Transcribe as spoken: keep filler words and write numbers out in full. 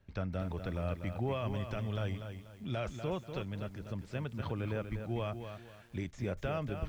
ניתן דנגות על הפיגוע, מה ניתן אולי לעשות על מנת לצמצם את מחוללי הפיגוע ליציאתם,